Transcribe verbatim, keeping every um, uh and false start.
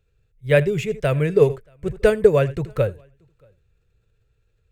या दिवशी तामिळ लोक पुत्तांड वालतुक्कल